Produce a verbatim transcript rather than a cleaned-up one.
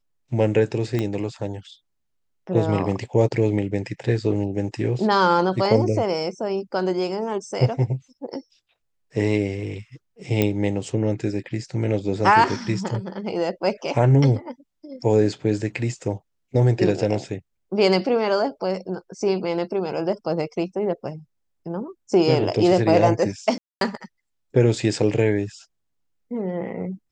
van retrocediendo los años. dos mil Pero veinticuatro, dos mil veintitrés, dos mil veintidós. no, no Y pueden cuando hacer eso. Y cuando lleguen al cero. eh, eh, menos uno antes de Cristo, menos dos antes Ah, de Cristo. ¿y después qué? Ah, no, o después de Cristo. No, mentiras, ya no Eh, sé. Viene primero después, no, sí, viene primero el después de Cristo y después, ¿no? Sí, Bueno, el- y entonces después el sería antes. antes. Pero si es al revés.